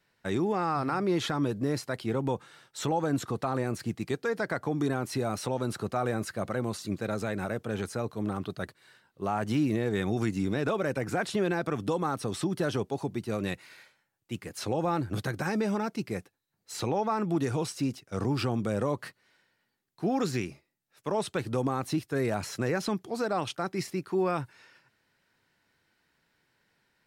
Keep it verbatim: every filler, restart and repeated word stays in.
A namiešame dnes taký, Robo, slovensko-taliansky tiket. To je taká kombinácia slovensko-talianská, premostím teraz aj na repre, že celkom nám to tak ladí, neviem, uvidíme. Dobre, tak začneme najprv domácou súťažou, pochopiteľne tiket Slovan. No tak dajme ho na tiket. Slovan bude hostiť Ružomberok Rock. Kurzy v prospech domácich, to je jasné. Ja som pozeral štatistiku a